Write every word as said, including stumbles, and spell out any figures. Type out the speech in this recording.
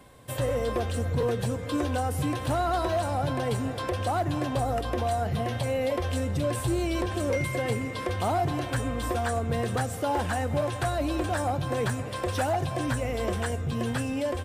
सेवक को झुकना सिखाया नहीं, परमात्मा है एक जो सीख सही, हर इंसान में बसा है वो कहीं ना कहीं। शर्त ये है कि नियत